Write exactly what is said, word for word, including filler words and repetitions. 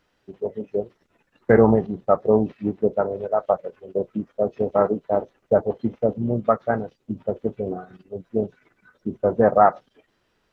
mi profesión, pero me gusta producir. Yo también me la paso haciendo pistas, de fabricar, que hago pistas muy bacanas, pistas que suenan muy bien, pistas de rap.